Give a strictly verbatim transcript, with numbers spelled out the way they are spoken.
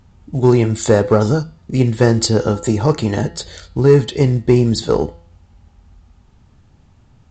William Fairbrother, the inventor of the hockey net, lived in Beamsville.